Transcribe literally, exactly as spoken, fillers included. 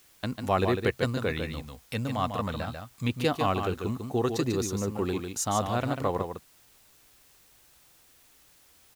വളരെ പെട്ടെന്ന് കഴിയുന്നു എന്ന് മാത്രമല്ല, മിക്ക ആളുകൾക്കും കുറച്ച് ദിവസങ്ങൾക്കുള്ളിൽ സാധാരണ പ്രവർത്തനം